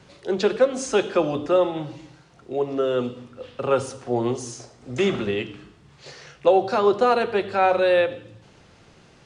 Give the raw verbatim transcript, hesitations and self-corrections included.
Încercăm să căutăm un răspuns biblic la o căutare pe care